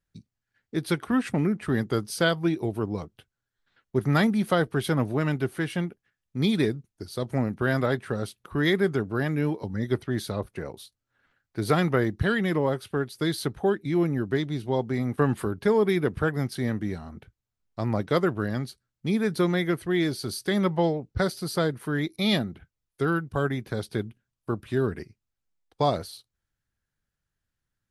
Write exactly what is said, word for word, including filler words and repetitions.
It's a crucial nutrient that's sadly overlooked. With ninety-five percent of women deficient, Needed, the supplement brand I trust, created their brand new omega three soft gels. Designed by perinatal experts, they support you and your baby's well-being from fertility to pregnancy and beyond. Unlike other brands, Needed's omega three is sustainable, pesticide-free, and third-party tested for purity. Plus,